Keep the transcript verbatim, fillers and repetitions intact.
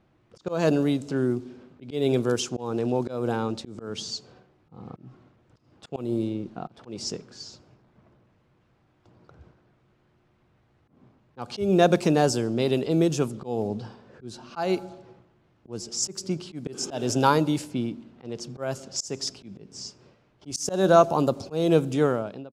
Let's go ahead and read through beginning in verse one, and we'll go down to verse um, twenty, uh, twenty-six. Now King Nebuchadnezzar made an image of gold whose height was sixty cubits, that is ninety feet, and its breadth six cubits. He set it up on the plain of Dura in the